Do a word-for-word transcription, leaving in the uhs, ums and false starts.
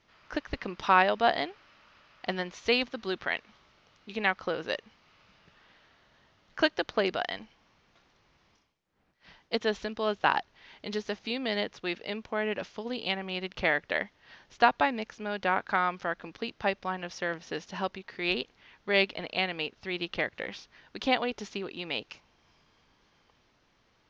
Click the Compile button, and then save the blueprint. You can now close it. Click the Play button. It's as simple as that. In just a few minutes, we've imported a fully animated character. Stop by Mixamo dot com for our complete pipeline of services to help you create, rig, and animate three D characters. We can't wait to see what you make.